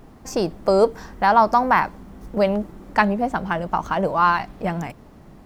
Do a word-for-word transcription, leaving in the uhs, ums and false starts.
ฉีดปุ๊บแล้วเราต้องแบบเว้นการมีเพศสัมพันธ์หรือเปล่าคะหรือว่ายังไง